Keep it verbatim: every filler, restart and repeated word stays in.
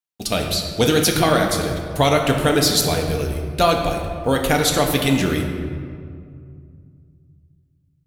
types. Whether it's a car accident, product or premises liability, dog bite, or a catastrophic injury,